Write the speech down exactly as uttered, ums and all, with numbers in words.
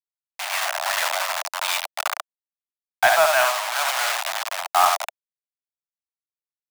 I thought that was really, really awesome.